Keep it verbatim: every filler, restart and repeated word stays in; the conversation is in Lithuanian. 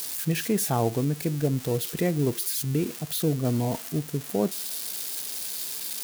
Miškai saugomi kaip gamtos prieglobstis bei apsauga nuo ūkių potvynių.